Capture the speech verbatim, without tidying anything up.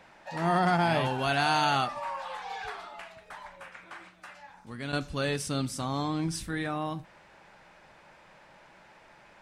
All right. Yo, what up? We're gonna play some songs for y'all.